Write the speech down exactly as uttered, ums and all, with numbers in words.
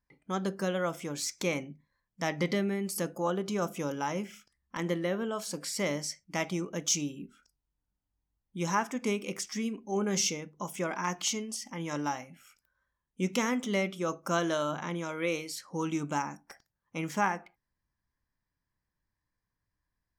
not the color of your skin, that determines the quality of your life and the level of success that you achieve. You have to take extreme ownership of your actions and your life. You can't let your color and your race hold you back. In fact,